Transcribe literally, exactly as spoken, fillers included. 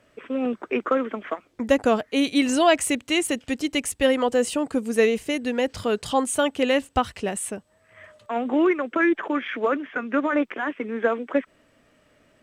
Ils font école aux enfants. D'accord. Et ils ont accepté cette petite expérimentation que vous avez fait de mettre trente-cinq élèves par classe? En gros, ils n'ont pas eu trop le choix. Nous sommes devant les classes et nous avons presque